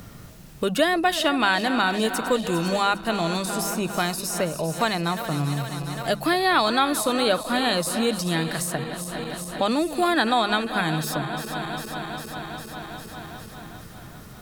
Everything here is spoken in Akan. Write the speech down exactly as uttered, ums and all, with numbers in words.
Odwan ba hwema ne maame atikodo mu apɛ no no nso si kwan so sɛ ɔkɔ ne namfo no. Ekwan a ɔnam so no yɛ kwan a ɛso yɛ dian kasa. Ɔno nko ana na ɔnam kwan no so.